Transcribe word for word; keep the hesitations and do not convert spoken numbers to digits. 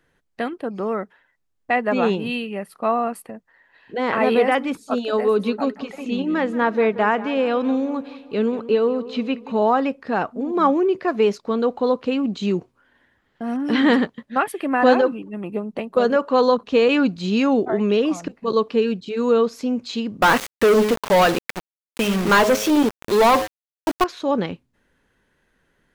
Tanta dor, pé da Sim. barriga, as costas. Né, na Aí essa verdade, só sim, que eu, eu dessa digo que sim, proteína. mas na verdade eu não, eu não, eu tive cólica uma Hum. única vez quando eu coloquei o D I U. Ah, nossa, que Quando eu, maravilha, amiga. Não tem quando cólica eu coloquei o D I U, o pior que mês que eu cólica. coloquei o D I U, eu senti bastante cólica. Sim. Mas assim, logo passou, né?